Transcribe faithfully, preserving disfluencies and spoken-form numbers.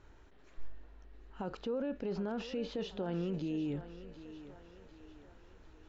актеры признавшиеся что они геи